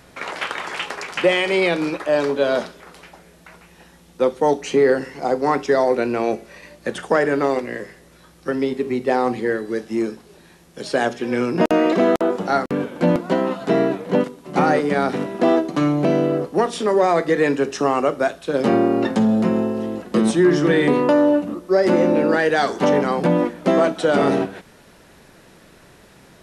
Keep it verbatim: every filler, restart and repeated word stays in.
Danny and, and uh, the folks here, I want you all to know it's quite an honor for me to be down here with you this afternoon. Um, I, uh, once in a while, get into Toronto, but uh, it's usually right in and right out, you know. But uh,